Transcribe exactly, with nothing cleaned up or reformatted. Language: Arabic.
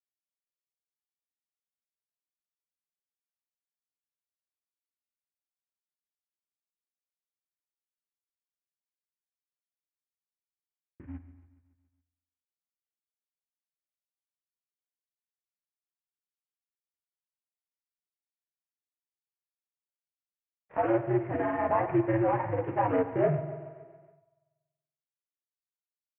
خلاص مش هبعت لي كل واحدة كده على الواتساب.